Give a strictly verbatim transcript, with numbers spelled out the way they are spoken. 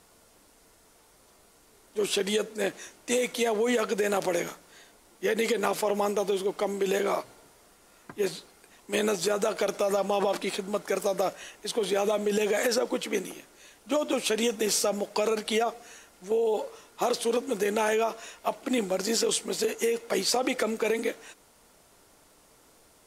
जो शरीयत ने तय किया वही हक देना पड़ेगा। ये नहीं कि नाफरमान था तो इसको कम मिलेगा, ये मेहनत ज़्यादा करता था, माँ बाप की खिदमत करता था, इसको ज़्यादा मिलेगा, ऐसा कुछ भी नहीं है। जो जो शरीयत ने हिस्सा मुकर्रर किया वो हर सूरत में देना आएगा। अपनी मर्जी से उसमें से एक पैसा भी कम करेंगे